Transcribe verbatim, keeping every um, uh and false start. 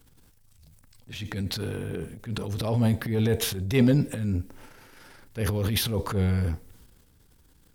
Dus je kunt, uh, je kunt over het algemeen kun je L E D dimmen. En tegenwoordig is er ook uh,